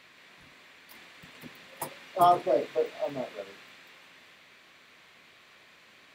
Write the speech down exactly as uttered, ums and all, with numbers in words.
Okay, but I'm not ready.